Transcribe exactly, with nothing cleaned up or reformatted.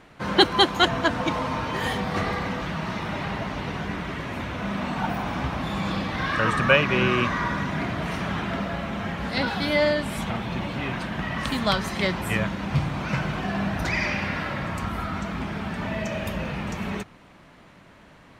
There's the baby. There she is. Talking to the kids. She loves kids. Yeah.